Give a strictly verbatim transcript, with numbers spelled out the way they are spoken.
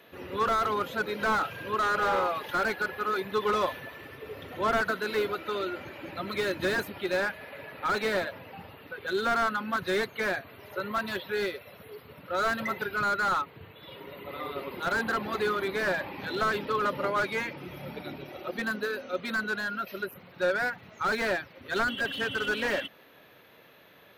ನೂರಾರು ವರ್ಷದಿಂದ ನೂರಾರು ಕಾರ್ಯಕರ್ತರು ಹಿಂದೂಗಳು ಹೋರಾಟದಲ್ಲಿ ಇವತ್ತು ನಮಗೆ ಜಯ ಸಿಕ್ಕಿದೆ. ಹಾಗೆ ಎಲ್ಲರ ನಮ್ಮ ಜಯಕ್ಕೆ ಸನ್ಮಾನ್ಯ ಶ್ರೀ ಪ್ರಧಾನಮಂತ್ರಿಗಳಾದ ನರೇಂದ್ರ ಮೋದಿ ಅವರಿಗೆ ಎಲ್ಲ ಹಿಂದೂಗಳ ಪರವಾಗಿ ಅಭಿನಂದ ಅಭಿನಂದನೆಯನ್ನು ಸಲ್ಲಿಸುತ್ತಿದ್ದೇವೆ. ಹಾಗೆ ಯಲಹಂಕ ಕ್ಷೇತ್ರದಲ್ಲಿ